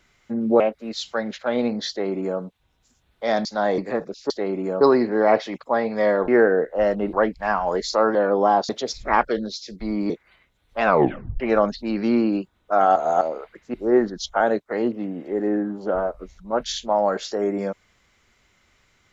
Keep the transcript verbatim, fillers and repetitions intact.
at the spring training stadium, and tonight at the stadium. Phillies are actually playing there here, and it, right now they started there last. It just happens to be, you know, seeing it on T V. Uh, it is. It's kind of crazy. It is uh, a much smaller stadium.